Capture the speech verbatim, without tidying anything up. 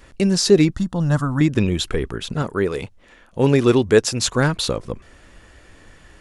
In the city, people never read the newspapers, not really. Only little bits and scraps of them.